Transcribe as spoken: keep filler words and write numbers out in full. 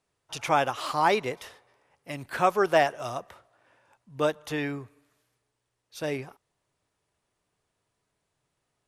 to try to hide it and cover that up, but to say,